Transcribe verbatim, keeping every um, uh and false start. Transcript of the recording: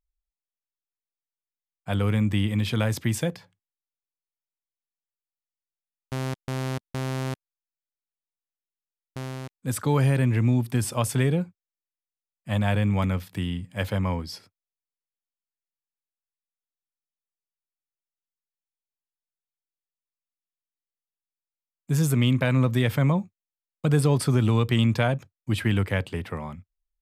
I load in the initialize preset. Let's go ahead and remove this oscillator and add in one of the F M Os. This is the main panel of the F M O, but there's also the lower pane tab, which we look at later on.